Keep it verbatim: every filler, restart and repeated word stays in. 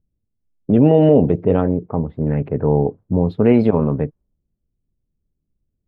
自分ももうベテランかもしれないけど、もうそれ以上のベ